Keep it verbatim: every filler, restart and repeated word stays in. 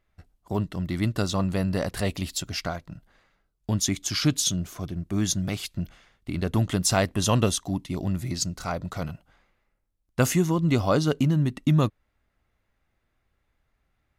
rund um die Wintersonnenwende erträglich zu gestalten und sich zu schützen vor den bösen Mächten, die in der dunklen Zeit besonders gut ihr Unwesen treiben können. Dafür wurden die Häuser innen mit immer